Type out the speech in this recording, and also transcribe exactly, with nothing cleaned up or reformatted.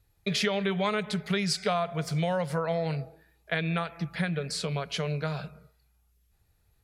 She only wanted to please God with more of her own and not dependent so much on God.